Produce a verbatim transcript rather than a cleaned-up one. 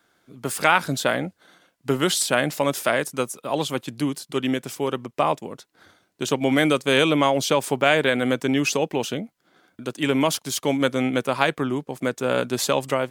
bevragend zijn, bewust zijn van het feit dat alles wat je doet door die metaforen bepaald wordt. Dus op het moment dat we helemaal onszelf voorbij rennen met de nieuwste oplossing, dat Elon Musk dus komt met een met de Hyperloop of met de, de self-driving